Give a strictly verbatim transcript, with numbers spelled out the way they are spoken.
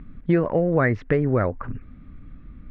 You'll always be welcome.